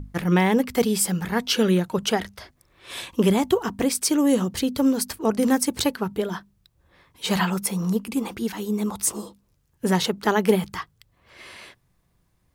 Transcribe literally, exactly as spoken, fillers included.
Hermén, který se mračil jako čert. Grétu a Priscilu jeho přítomnost v ordinaci překvapila. Žraloci nikdy nebývají nemocní, zašeptala Gréta.